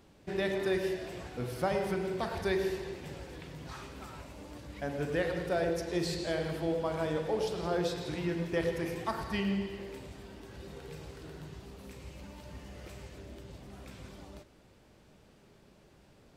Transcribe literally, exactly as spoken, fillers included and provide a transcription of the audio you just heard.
dertig vijfentachtig. En de derde tijd is er voor Marije Oosterhuis, drieëndertig achttien.